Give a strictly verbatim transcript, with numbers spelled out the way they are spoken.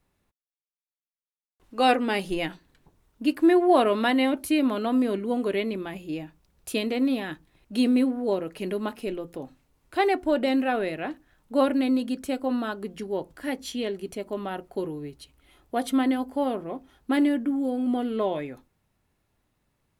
Gor Mahia: gik miwuoro mane otimo nomiyo oluongore ni Mahia, tiende niya, gimiwuoro kendo makelo tho. Kane pod en rawera, Gor ne nigi teko mag juok kaachiel gi teko mar koro weche, wach mane okoro mane oduong' moloyo